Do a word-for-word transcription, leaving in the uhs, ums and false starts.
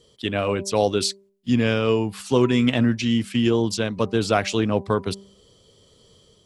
you know, it's all this, you know, floating energy fields, and but there's actually no purpose.